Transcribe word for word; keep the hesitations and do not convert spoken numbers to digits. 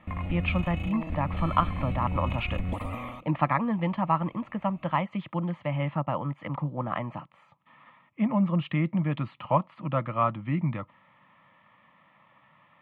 wird schon seit Dienstag von acht Soldaten unterstützt. Im vergangenen Winter waren insgesamt dreißig Bundeswehrhelfer bei uns im Corona-Einsatz. In unseren Städten wird es trotz oder gerade wegen der